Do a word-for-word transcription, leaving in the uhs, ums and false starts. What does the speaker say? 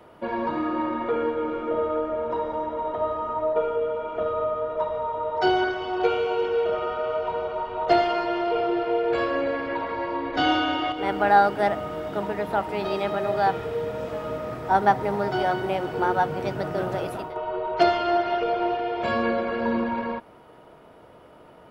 मैं बड़ा होकर कंप्यूटर सॉफ्टवेयर इंजीनियर बनूंगा और मैं अपने मुल्क की अपने माँ बाप की खिदमत करूंगा इसी